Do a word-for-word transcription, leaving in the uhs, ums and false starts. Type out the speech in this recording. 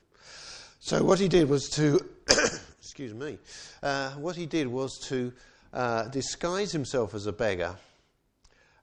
So what he did was to, excuse me, uh, what he did was to uh, disguise himself as a beggar